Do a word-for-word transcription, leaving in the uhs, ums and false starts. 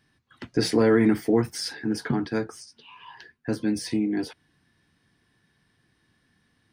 This layering of fourths in this context has been seen as